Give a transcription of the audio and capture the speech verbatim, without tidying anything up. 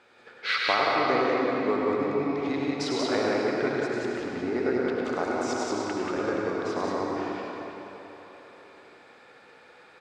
Sparmodelle überwinden hin zu einer interdisziplinären, transkulturellen Wirksamkeit.